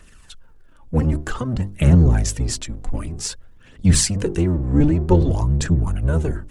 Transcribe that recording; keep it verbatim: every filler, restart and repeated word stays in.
When you come to analyze these two points, you see that they really belong to one another.